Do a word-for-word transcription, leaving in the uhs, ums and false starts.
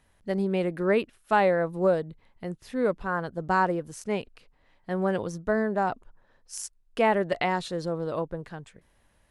Then he made a great fire of wood, and threw upon it the body of the snake, and when it was burned up, scattered the ashes over the open country.